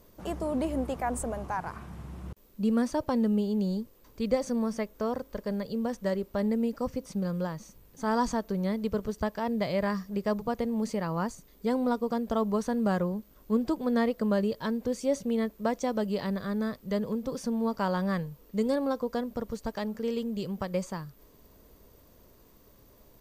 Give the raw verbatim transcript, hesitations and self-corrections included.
itu dihentikan sementara. Di masa pandemi ini, tidak semua sektor terkena imbas dari pandemi covid sembilan belas. Salah satunya di perpustakaan daerah di Kabupaten Musirawas yang melakukan terobosan baru untuk menarik kembali antusias minat baca bagi anak-anak dan untuk semua kalangan dengan melakukan perpustakaan keliling di empat desa.